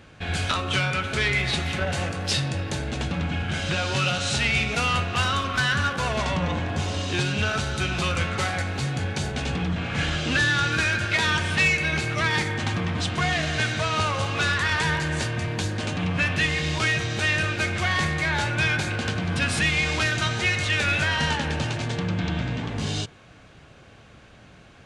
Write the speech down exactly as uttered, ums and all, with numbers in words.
I'm trying to face the fact that what I see up on my wall is nothing but a crack. Now look, I see the crack spread before my eyes. The deep within the crack I look to see where my future lies.